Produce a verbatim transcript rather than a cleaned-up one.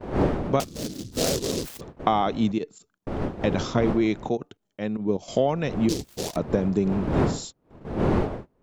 But drivers are idiots at the highway code and will horn at you for attempting this.